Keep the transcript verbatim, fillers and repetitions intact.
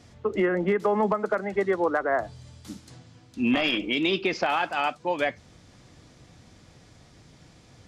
तो ये, ये दोनों बंद करने के लिए बोला गया है? नहीं, इन्हीं के साथ आपको